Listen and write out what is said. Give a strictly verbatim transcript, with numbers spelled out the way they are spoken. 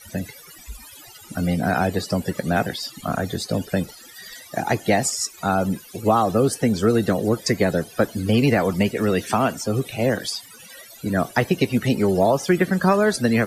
I think. I mean, I, I just don't think it matters. I just don't think, I guess, um, wow, those things really don't work together, but maybe that would make it really fun. So who cares? You know, I think if you paint your walls three different colors and then you have